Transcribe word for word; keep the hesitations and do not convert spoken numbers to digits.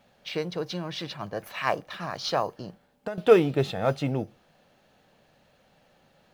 全球金融市场的踩踏效应。但对一个想要进入